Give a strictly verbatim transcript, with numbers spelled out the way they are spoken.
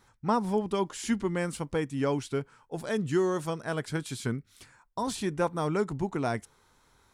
Maar bijvoorbeeld ook Supermens van Peter Joosten of Endure van Alex Hutchinson. Als je dat nou leuke boeken lijkt,